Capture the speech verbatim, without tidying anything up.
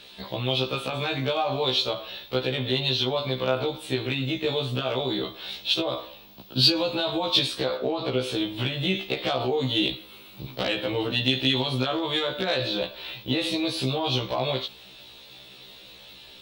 Он может осознать головой, что потребление животной продукции вредит его здоровью, что животноводческая отрасль вредит экологии, поэтому вредит и его здоровью опять же. Если мы сможем помочь